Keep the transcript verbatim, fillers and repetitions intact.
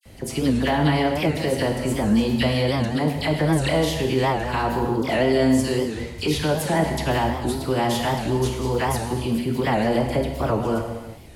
A film drámája kétezer-tizennégyben jelent meg, ebben az első világháborút ellenző és a cári család pusztulását jósló Rasputin figurája lett egy parabola.